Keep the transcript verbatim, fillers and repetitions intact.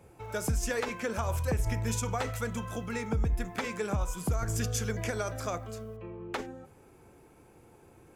Das ist ja ekelhaft, es geht nicht um Ike, wenn du Probleme mit dem Pegel hast. Du sagst, ich chill im Kellertrakt.